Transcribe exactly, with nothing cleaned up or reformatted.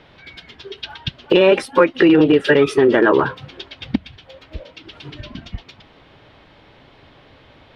I-export ko yung difference ng dalawa.